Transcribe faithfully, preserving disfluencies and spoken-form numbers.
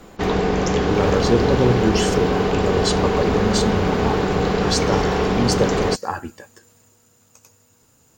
La reserva del biosfera i de les papallones monògam està dins d'aquest hàbitat.